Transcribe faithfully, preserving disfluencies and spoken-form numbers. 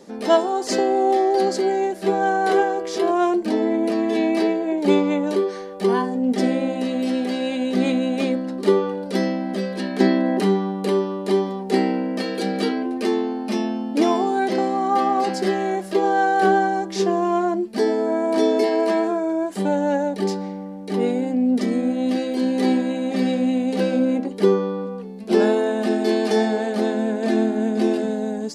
the soul's reflection real and deep. You're God's reflection, perfect indeed.